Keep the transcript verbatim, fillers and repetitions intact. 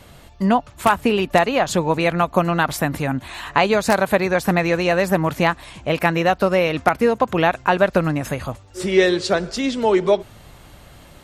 no facilitaría su gobierno con una abstención. A ello se ha referido este mediodía desde Murcia el candidato del Partido Popular, Alberto Núñez Feijóo. Si el sanchismo y Vox